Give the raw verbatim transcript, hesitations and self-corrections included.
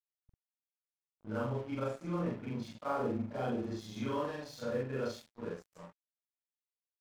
La motivazione principale di tale decisione sarebbe la sicurezza.